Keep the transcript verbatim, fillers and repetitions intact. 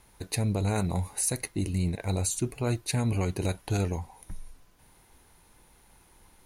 La ĉambelano sekvi lin al la supraj ĉambroj de la turo.